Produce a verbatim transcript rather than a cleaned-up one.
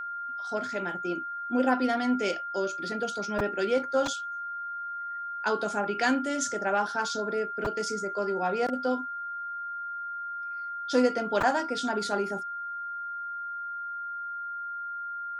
Jorge Martín. Muy rápidamente os presento estos nueve proyectos. Autofabricantes, que trabaja sobre prótesis de código abierto. Soy de temporada, que es una visualización